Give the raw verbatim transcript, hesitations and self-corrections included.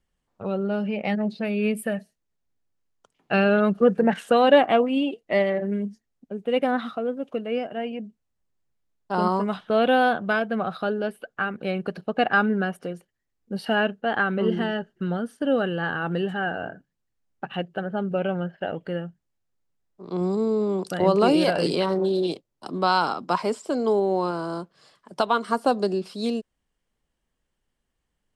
والله انا كويسه. أه كنت محتاره قوي. أم، قلت لك انا هخلص الكليه قريب. كنت اه. محتاره بعد ما اخلص أعم... يعني كنت بفكر اعمل ماسترز. مش عارفه مم. اعملها في مصر ولا اعملها في حته مثلا بره مصر او كده. مم. فانتي والله ايه رايك؟ يعني ب- بحس انه آه، طبعا حسب الفيلد